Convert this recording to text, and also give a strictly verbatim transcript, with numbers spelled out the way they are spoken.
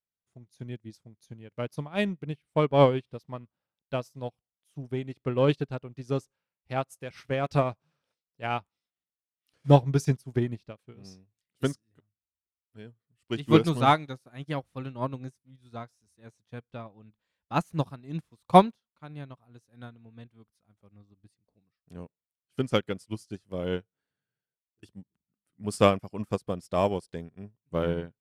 funktioniert, wie es funktioniert. Weil zum einen bin ich voll bei euch, dass man das noch zu wenig beleuchtet hat und dieses Herz der Schwerter, ja, noch ein bisschen zu wenig dafür ist. Ich, ja, ich wollte nur sagen, dass es eigentlich auch voll in Ordnung ist, wie du sagst, das erste Chapter und was noch an Infos kommt, kann ja noch alles ändern. Im Moment wirkt es einfach nur so ein bisschen komisch. Ja, ich finde es halt ganz lustig, weil ich muss da einfach unfassbar an Star Wars denken, weil